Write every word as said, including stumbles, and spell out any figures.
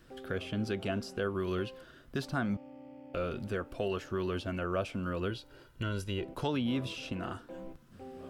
Christians against their rulers, this time uh, their Polish rulers and their Russian rulers, known as the Koliyivshchina.